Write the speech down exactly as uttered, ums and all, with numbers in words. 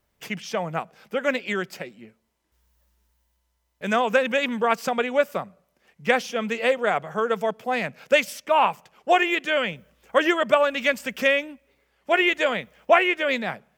keep showing up. They're going to irritate you. And they even brought somebody with them. Geshem the Arab heard of our plan. They scoffed. What are you doing? Are you rebelling against the king? What are you doing? Why are you doing that?